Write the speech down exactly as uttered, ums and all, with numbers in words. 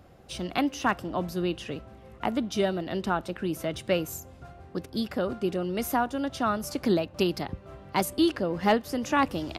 and Tracking Observatory at the German Antarctic Research Base. With ECO, they don't miss out on a chance to collect data, as ECO helps in tracking